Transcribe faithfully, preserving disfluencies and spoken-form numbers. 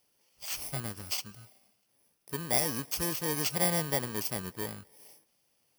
살아나고 있습니다. 돈 내가 유치해서 살아난다는 것이 아니고요.